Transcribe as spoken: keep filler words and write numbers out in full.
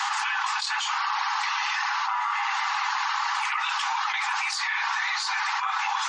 final decision. Um, in order to make it easier, there is a debug mode